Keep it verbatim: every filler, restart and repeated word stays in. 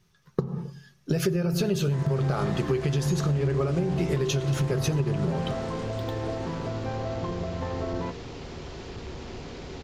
Le federazioni sono importanti poiché gestiscono i regolamenti e le certificazioni del nuoto.